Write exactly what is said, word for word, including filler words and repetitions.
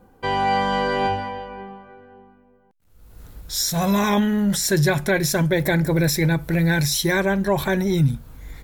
Salam sejahtera disampaikan kepada segenap pendengar siaran rohani ini.